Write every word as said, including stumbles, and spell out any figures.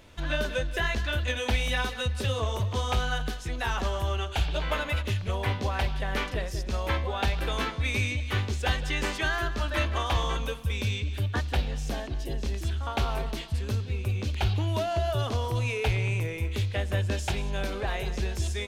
The title and we have the tool. Sing down. Look for me. No boy can test, no boy compete. Sanchez trample them on the feet. I tell you, Sanchez is hard to beat. Whoa, yeah. Cause as a singer rises, sing.